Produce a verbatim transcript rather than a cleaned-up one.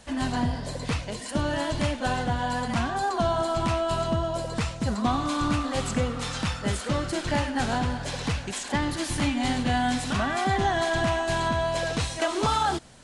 Carnaval, es hora de bailar, mambo. Come on, let's go, let's go to Carnaval. It's time to sing and dance, my love.